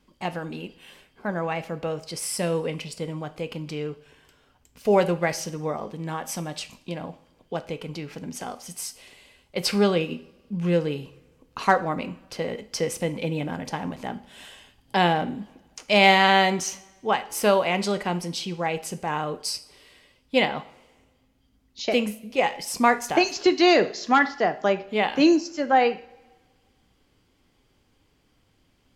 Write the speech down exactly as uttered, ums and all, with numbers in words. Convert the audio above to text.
ever meet. Her and her wife are both just so interested in what they can do for the rest of the world and not so much, you know, what they can do for themselves. It's it's really, really heartwarming to to spend any amount of time with them. Um, and what? So Angela comes and she writes about, you know, Shit. things, yeah, smart stuff. Things to do, smart stuff. Like, yeah. things to, like,